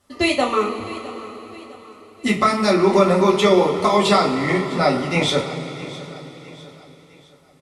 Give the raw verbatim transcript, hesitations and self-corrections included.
对的吗？一般的，如果能够救刀下鱼，那一定是。